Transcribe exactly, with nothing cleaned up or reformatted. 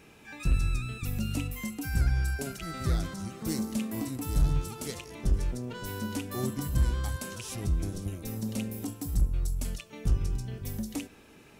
orí mi àjígbé orí mi àjígẹ̀ orí mi àjíṣòwò.